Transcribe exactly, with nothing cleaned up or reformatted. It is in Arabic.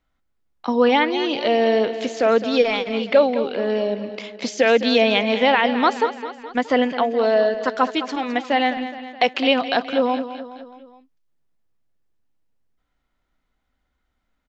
هو يعني آه، في السعودية يعني الجو آه، في السعودية يعني غير عن مصر مثلا، أو آه، ثقافتهم مثلا، أكلهم أكلهم.